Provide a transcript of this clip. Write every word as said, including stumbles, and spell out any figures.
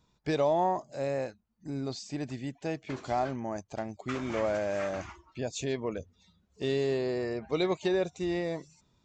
Però eh, lo stile di vita è più calmo, è tranquillo, è piacevole. E volevo chiederti